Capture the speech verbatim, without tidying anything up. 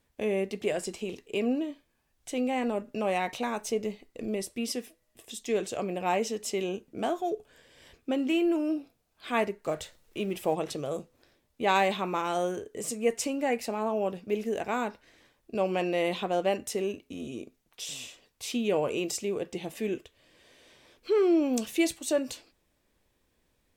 Øh, det bliver også et helt emne, tænker jeg, når, når jeg er klar til det med spiseforstyrrelse og min rejse til madro. Men lige nu har jeg det godt i mit forhold til mad. Jeg har meget, altså jeg tænker ikke så meget over det, hvilket er rart, når man øh, har været vant til i ti år i ens liv, at det har fyldt hmm, firs procent.